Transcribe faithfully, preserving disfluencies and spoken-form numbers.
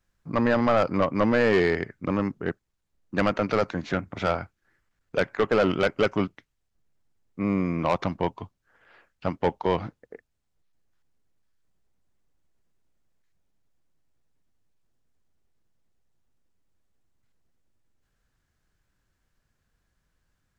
no me llama, no, no me, no me eh, llama tanto la atención. O sea, la, creo que la, la, la cult- mm, no, tampoco, tampoco.